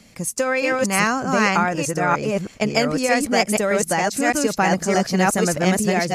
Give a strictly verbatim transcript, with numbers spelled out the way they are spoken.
Because story heroes now they are the story. In N P R's Black Stories, Black Truths, you'll find a collection of some of N P R's